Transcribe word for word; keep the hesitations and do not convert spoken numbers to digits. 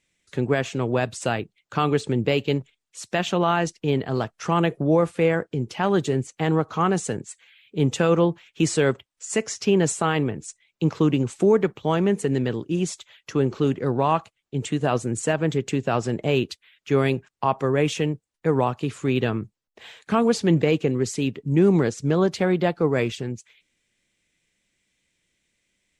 congressional website. Congressman Bacon specialized in electronic warfare, intelligence, and reconnaissance. In total, he served sixteen assignments, including four deployments in the Middle East, to include Iraq in two thousand seven to two thousand eight during Operation Iraqi Freedom. Congressman Bacon received numerous military decorations,